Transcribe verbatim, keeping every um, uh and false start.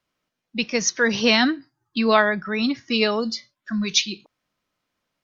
Because for him you are a green field from which he